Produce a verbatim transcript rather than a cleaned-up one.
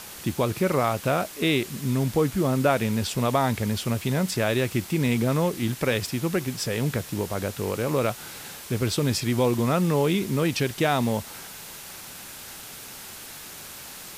di qualche rata e non puoi più andare in nessuna banca, in nessuna finanziaria che ti negano il prestito perché sei un cattivo pagatore. Allora le persone si rivolgono a noi, noi cerchiamo